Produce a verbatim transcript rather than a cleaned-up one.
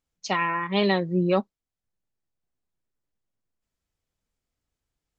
trà hay là gì không?